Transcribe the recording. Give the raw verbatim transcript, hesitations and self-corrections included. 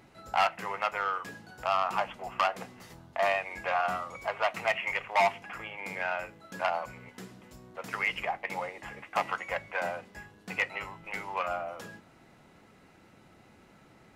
uh, through another uh, high school friend, and uh, as that connection gets lost between, uh, um, through age gap anyway, it's, it's tougher to get uh, to get new new uh,